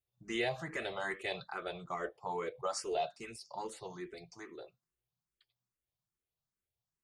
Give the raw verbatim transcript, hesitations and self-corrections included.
The African-American avant-garde poet Russell Atkins also lived in Cleveland.